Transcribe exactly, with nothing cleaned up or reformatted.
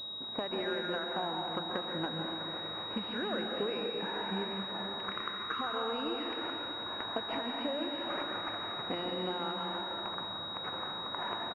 Teddy are in their home for Christmas. He's really sweet. He's cuddly, attentive, and uh,